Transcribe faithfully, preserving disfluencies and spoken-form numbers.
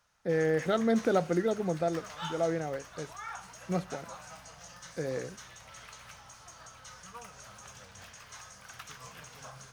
Eh, realmente la película como tal, yo la vine a ver, es- no es buena. Eh,